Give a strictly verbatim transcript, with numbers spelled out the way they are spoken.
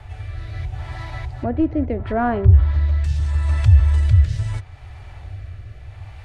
What do you think they're drawing?